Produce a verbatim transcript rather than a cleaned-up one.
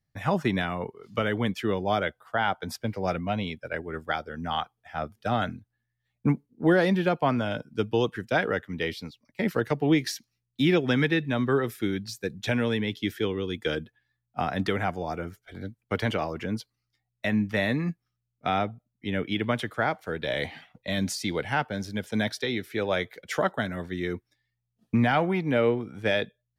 healthy now, but I went through a lot of crap and spent a lot of money that I would have rather not have done. And where I ended up on the, the bulletproof diet recommendations, okay, for a couple of weeks, eat a limited number of foods that generally make you feel really good uh, and don't have a lot of potential allergens. And then, uh, you know, eat a bunch of crap for a day and see what happens. And if the next day you feel like a truck ran over you, now we know that